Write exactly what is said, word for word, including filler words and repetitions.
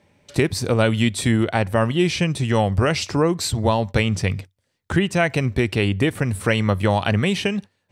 Tips allow you to add variation to your brush strokes while painting. Krita can pick a different frame of your animation,